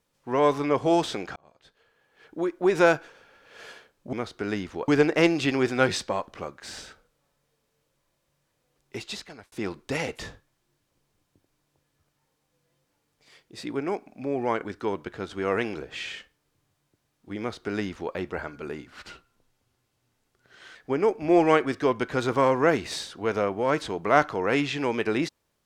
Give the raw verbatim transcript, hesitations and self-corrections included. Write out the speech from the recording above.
rather than a horse and cart, with, with a, we must believe what, with an engine with no spark plugs. It's just going to feel dead. You see, we're not more right with God because we are English. We must believe what Abraham believed. We're not more right with God because of our race, whether white or black or Asian or Middle Eastern.